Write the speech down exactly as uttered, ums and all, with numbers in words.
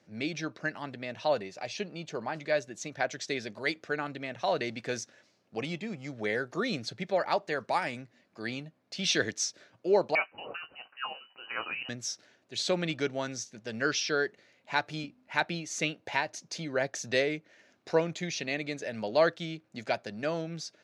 major print-on-demand holidays. I shouldn't need to remind you guys that Saint Patrick's Day is a great print-on-demand holiday because what do you do? You wear green. So people are out there buying green t-shirts or black. There's so many good ones. The nurse shirt, happy, happy Saint Pat T-Rex Day, prone to shenanigans and malarkey. You've got the gnomes.